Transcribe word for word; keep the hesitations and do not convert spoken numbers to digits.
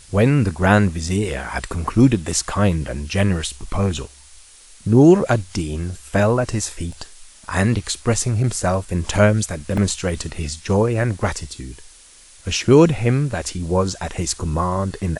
When the Grand Vizier had concluded this kind and generous proposal, Nur ad-Din fell at his feet, and expressing himself in terms that demonstrated his joy and gratitude, assured him that he was at his command in